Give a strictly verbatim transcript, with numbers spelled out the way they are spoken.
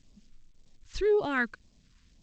Through our